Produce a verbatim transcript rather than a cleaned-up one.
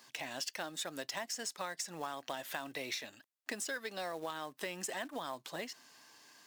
Cast comes from the Texas Parks and Wildlife Foundation, conserving our wild things and wild places.